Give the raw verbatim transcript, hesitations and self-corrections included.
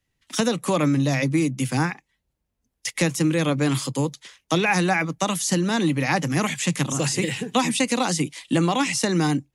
خذ الكرة من لاعبي الدفاع، كانت تمريرة بين الخطوط، طلعها اللاعب الطرف سلمان اللي بالعادة ما يروح بشكل رأسي، راح بشكل رأسي. لما راح سلمان